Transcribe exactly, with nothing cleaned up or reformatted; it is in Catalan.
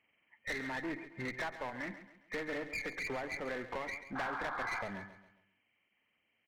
El marit ni cap home té dret sexual sobre el cos d'altra persona.